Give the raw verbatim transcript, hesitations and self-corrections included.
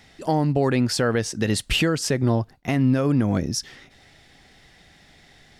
onboarding service that is pure signal and no noise.